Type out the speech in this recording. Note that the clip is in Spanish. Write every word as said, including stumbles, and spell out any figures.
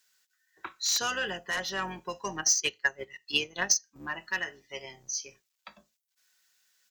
Solo la talla un poco más seca de las piedras marca la diferencia.